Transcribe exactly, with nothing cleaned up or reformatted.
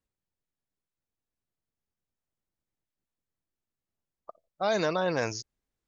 Aynen aynen.